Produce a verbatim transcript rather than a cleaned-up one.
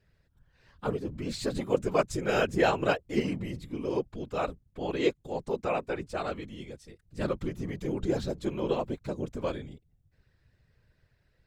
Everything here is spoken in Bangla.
আমি তো বিশ্বাসই করতে পারছি না যে আমরা এই বীজগুলো পোঁতার পরে কত তাড়াতাড়ি চারা বেরিয়ে গেছে, যেন পৃথিবীতে উঠে আসার জন্য ওরা অপেক্ষা করতে পারেনি।